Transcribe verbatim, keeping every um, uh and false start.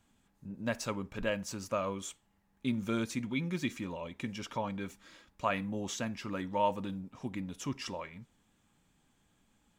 Neto and Podence as those inverted wingers, if you like, and just kind of playing more centrally rather than hugging the touchline.